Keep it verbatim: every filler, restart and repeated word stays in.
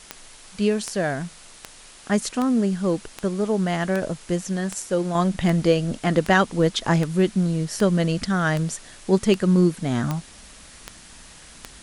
Dear Sir, I strongly hope the little matter of business so long pending, and about which I have written you so many times, will take a move now.